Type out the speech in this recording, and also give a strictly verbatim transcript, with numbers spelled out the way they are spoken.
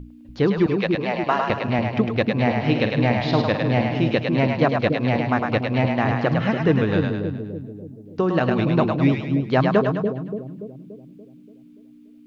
Chéo dung gạch ngang ba gạch ngang trúc gạch ngang hay gạch ngang sau gạch ngang khi gạch ngang giam gạch ngang mặt gạch ngang na chấm html. Tôi là Nguyễn Ngọc Duy, giám đốc.